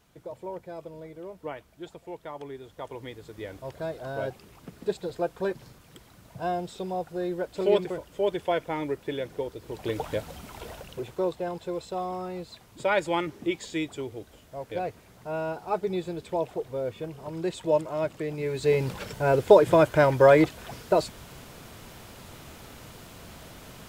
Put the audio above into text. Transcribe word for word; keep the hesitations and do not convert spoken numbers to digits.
You've got a fluorocarbon leader on? Right, just a fluorocarbon leader is a couple of meters at the end. Okay, uh, right. Distance lead clip and some of the reptilian... forty, forty-five pound reptilian coated hook link, yeah. Which goes down to a size? Size one, X C two hooks. Okay, yeah. uh, I've been using the twelve foot version. On this one I've been using uh, the forty-five pound braid. That's